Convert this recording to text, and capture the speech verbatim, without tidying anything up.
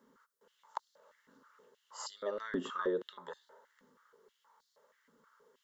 семенович на ютубе